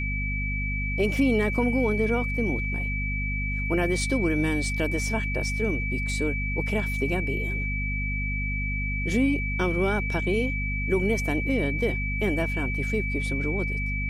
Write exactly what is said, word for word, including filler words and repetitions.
En kvinna kom gående rakt emot mig. Hon hade stormönstrade svarta strumpbyxor och kraftiga ben. Rue Ambroise Paré låg nästan öde ända fram till sjukhusområdet.